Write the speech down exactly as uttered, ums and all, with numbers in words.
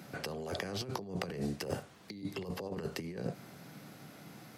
Tant la casa com aparenta, i la pobra tia...